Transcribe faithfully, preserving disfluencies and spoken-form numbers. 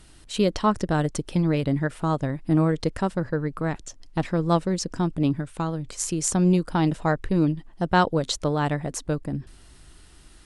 She had talked about it to Kinraid and her father in order to cover her regret at her lovers accompanying her father to see some new kind of harpoon about which the latter had spoken.